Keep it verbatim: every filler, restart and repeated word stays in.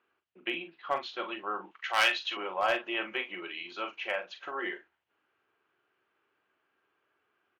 Bede constantly re- tries to elide the ambiguities of Chad's career.